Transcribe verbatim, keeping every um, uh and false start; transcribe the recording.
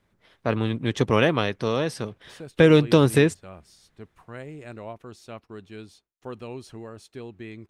Hay mu- mucho problema de todo eso. Sister Pero Elise entonces, needs us to pray and offer suffrages for those who are still being